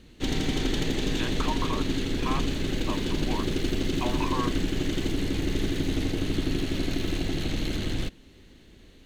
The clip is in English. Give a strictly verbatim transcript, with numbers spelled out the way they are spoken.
That conquered half of the world on her